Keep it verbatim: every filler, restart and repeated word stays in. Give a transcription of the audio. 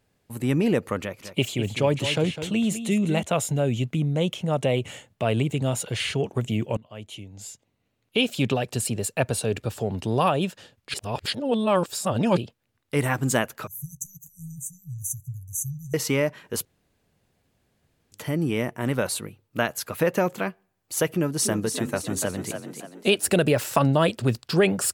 of the Amelia Project. If you enjoyed the show, please do let us know. You'd be making our day by leaving us a short review on iTunes. If you'd like to see this episode performed live, it happens at this year as ten-year anniversary. That's Café Teatre, second of December two thousand seventeen. It's going to be a fun night with drinks,